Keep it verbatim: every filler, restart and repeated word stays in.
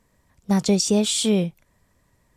那这些事